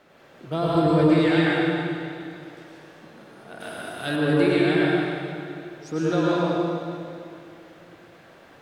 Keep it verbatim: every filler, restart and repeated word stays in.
باب الوديعة. الوديعة في اللغة